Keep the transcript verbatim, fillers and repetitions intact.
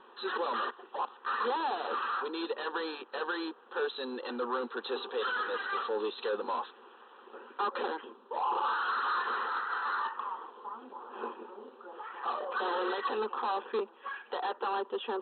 Just Wilmer. Yes. We need every every person in the room participating in this to fully scare them off. Okay. So we're making the coffee. They're acting like the trans